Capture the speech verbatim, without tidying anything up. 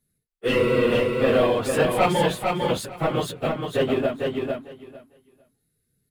Eh, pero ser famoso, famoso, famoso, famoso, te ayuda, te ayuda, te ayuda.